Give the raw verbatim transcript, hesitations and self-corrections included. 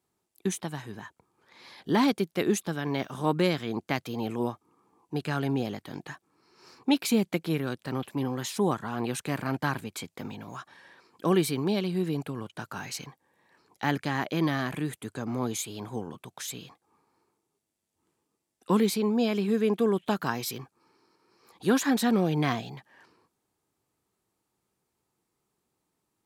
Ystävä hyvä. Lähetitte ystävänne Robertin tätini luo, mikä oli mieletöntä. Miksi ette kirjoittanut minulle suoraan, jos kerran tarvitsitte minua? Olisin mieli hyvin tullut takaisin. Älkää enää ryhtykö moisiin hullutuksiin. Olisin mieli hyvin tullut takaisin. Jos hän sanoi näin,